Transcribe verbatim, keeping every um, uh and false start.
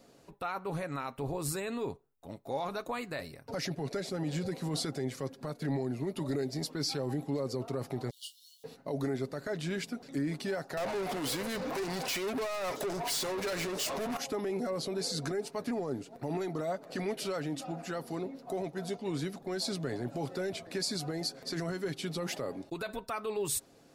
O deputado Renato Roseno concorda com a ideia. Acho importante na medida que você tem, de fato, patrimônios muito grandes, em especial vinculados ao tráfico internacional, ao grande atacadista, e que acabam, inclusive, permitindo a corrupção de agentes públicos também em relação a esses grandes patrimônios. Vamos lembrar que muitos agentes públicos já foram corrompidos, inclusive, com esses bens. É importante que esses bens sejam revertidos ao Estado. O deputado Lúcio